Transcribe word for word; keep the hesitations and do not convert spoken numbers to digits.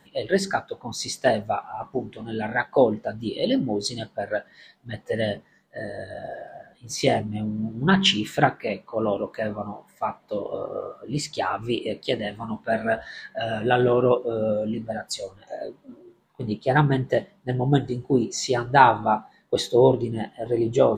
E il riscatto consisteva appunto nella raccolta di elemosine per mettere eh, insieme un, una cifra che coloro che avevano fatto eh, gli schiavi eh, chiedevano per eh, la loro eh, liberazione. Eh, quindi chiaramente nel momento in cui si andava questo ordine religioso